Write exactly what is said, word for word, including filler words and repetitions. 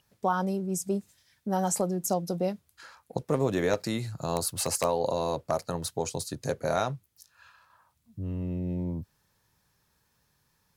plány, výzvy na nasledujúce obdobie? Od prvého deviateho som sa stal partnerom spoločnosti té pé á.